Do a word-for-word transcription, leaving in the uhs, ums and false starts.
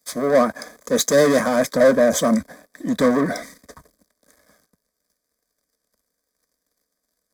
fruer, der stadig har Støjberg som idol.